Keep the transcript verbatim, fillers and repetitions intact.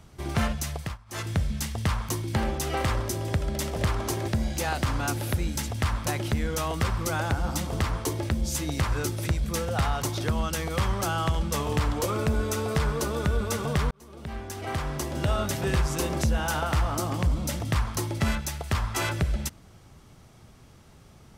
Got my feet back here on the ground. See the people are joining around the world. Love is in town.